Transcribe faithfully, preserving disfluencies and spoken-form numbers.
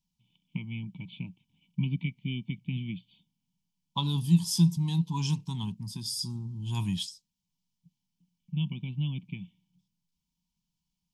Para mim é um bocado chato. Mas o que é que, o que, é que tens visto? Olha, eu vi recentemente o Agente da Noite, não sei se já viste. Não, por acaso não, é de quê?